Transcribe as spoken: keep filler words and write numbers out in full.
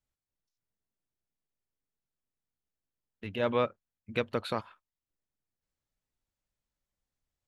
إجابة إجابتك صح.